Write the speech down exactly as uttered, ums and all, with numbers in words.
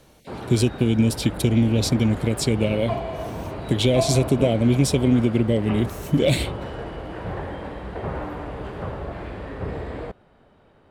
tej zodpovednosti, ktorú mu vlastne demokracia dáva. Takže asi sa to dá, no my sme sa veľmi dobre bavili.